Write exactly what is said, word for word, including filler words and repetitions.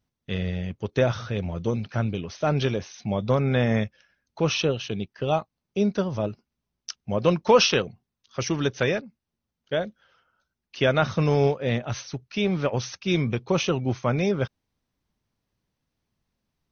פותח מועדון כאן בלוס אנג'לס, מועדון כושר שנקרא אינטרוול. מועדון כושר, חשוב לציין, כן? כי אנחנו עסוקים ועוסקים בכושר גופני ו...